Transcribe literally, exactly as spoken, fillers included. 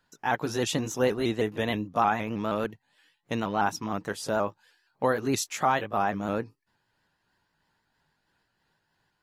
acquisitions lately. They've been in buying mode in the last month or so, or at least try to buy mode.